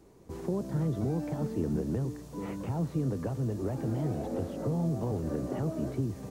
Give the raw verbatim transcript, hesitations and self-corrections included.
Four times more calcium than milk. Calcium the government recommends for strong bones and healthy teeth.